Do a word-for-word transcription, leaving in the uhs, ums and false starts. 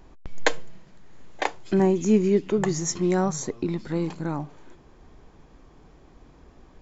найди в ютубе засмеялся или проиграл